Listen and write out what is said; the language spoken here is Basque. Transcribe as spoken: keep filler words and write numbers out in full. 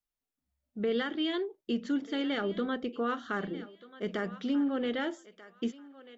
Belarrian itzultzaile automatikoa jarri, eta klingoneraz izena.